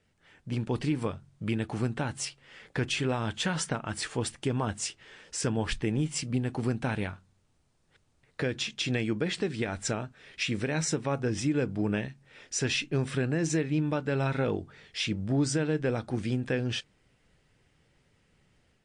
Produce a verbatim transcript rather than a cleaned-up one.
Dimpotrivă, binecuvântați, căci la aceasta ați fost chemați, să moșteniți binecuvântarea. Căci cine iubește viața și vrea să vadă zile bune, să-și înfrâneze limba de la rău și buzele de la cuvinte înșelătoare.